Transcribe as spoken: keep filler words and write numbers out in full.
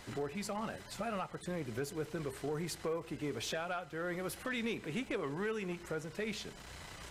board, he's on it. So I had an opportunity to visit with him before he spoke. He gave a shout out during. It was pretty neat, but he gave a really neat presentation.